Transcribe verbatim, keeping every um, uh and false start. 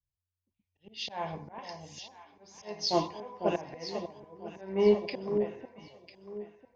Richard Bartz possède son propre label nommé Cœur Belle.